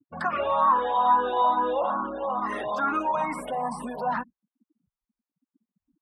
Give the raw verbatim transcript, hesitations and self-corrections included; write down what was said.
Come on, through the wastelands, through the